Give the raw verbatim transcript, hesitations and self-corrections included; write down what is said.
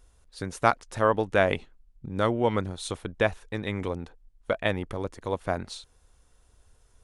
Since that terrible day, no woman has suffered death in England for any political offence.